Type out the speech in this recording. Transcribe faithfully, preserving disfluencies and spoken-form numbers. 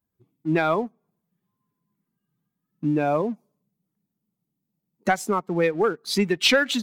No. No. That's not the way it works. See, the church is